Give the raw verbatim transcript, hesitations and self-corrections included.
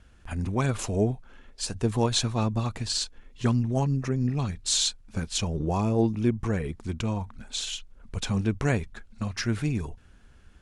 "And wherefore," said the voice of Ar-Bacchus, "yon wandering lights that so wildly break the darkness, but only break, not reveal?